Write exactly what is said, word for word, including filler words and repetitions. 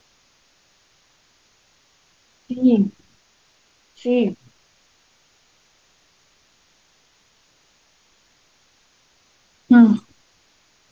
Sí, sí, mm,